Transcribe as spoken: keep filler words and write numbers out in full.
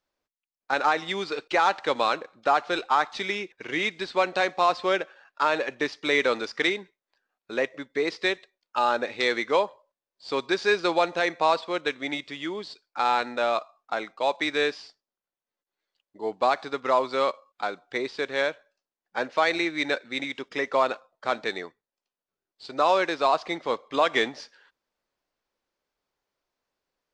and I'll use a cat command that will actually read this one-time password and display it on the screen. Let me paste it, and here we go. So this is the one-time password that we need to use, and uh, I'll copy this, go back to the browser, I'll paste it here, and finally we, we need to click on continue. So now it is asking for plugins.